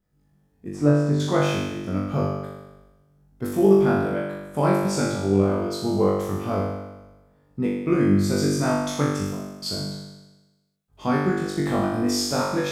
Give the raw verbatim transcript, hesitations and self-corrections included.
It's less discretion than a perk. Before the pandemic, five percent of all hours were worked from home. Nick Bloom says it's now twenty-five percent. Hybrid has become an established